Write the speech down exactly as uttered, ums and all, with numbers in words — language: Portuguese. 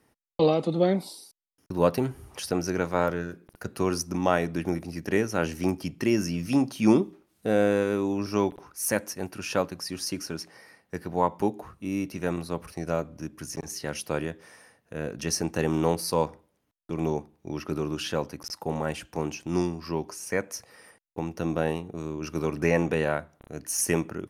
Olá, tudo bem? Tudo ótimo. Estamos a gravar eh, catorze de maio de dois mil e vinte e três, às vinte e três e vinte e um. Eh, o jogo sete entre os Celtics e os Sixers acabou há pouco e tivemos a oportunidade de presenciar a história. Eh, Jason Tatum não só tornou o jogador dos Celtics com mais pontos num jogo sete, como também eh, o jogador da N B A de sempre